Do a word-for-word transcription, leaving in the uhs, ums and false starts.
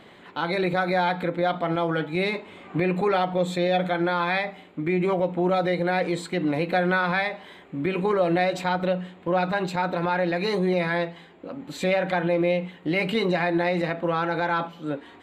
आगे लिखा गया है कृपया पन्ना उलटिए। बिल्कुल आपको शेयर करना है, वीडियो को पूरा देखना है, स्किप नहीं करना है। बिल्कुल नए छात्र पुरातन छात्र हमारे लगे हुए हैं शेयर करने में, लेकिन जो है नए जो है पुरान अगर आप